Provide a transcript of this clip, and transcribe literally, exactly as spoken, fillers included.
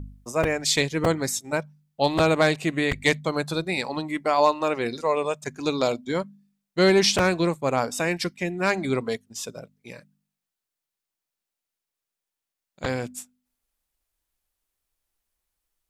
Yani şehri bölmesinler. Onlara belki bir getto metodu değil ya, onun gibi alanlar verilir. Orada da takılırlar diyor. Böyle üç tane grup var abi. Sen en çok kendini hangi gruba yakın hissederdin yani? Evet.